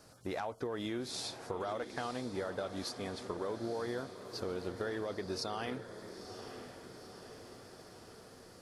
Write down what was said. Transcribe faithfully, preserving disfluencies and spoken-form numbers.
The outdoor use for route accounting, the R W stands for Road Warrior, so it is a very rugged design.